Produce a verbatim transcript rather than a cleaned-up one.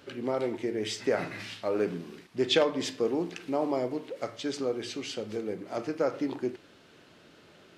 Primare Închereștean al lemnului. De ce au dispărut? N-au mai avut acces la resursa de lemn. Atâta timp cât